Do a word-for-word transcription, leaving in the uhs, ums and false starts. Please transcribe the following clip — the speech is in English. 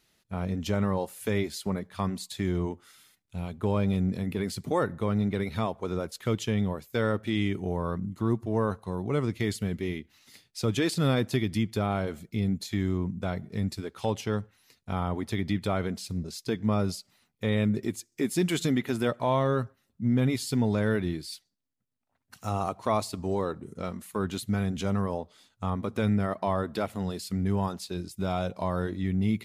uh, in general face when it comes to uh, going and, and getting support, going and getting help, whether that's coaching or therapy or group work or whatever the case may be. So Jason and I took a deep dive into that, into the culture. Uh, we took a deep dive into some of the stigmas, and it's it's interesting because there are many similarities uh, across the board um, for just men in general, um, but then there are definitely some nuances that are unique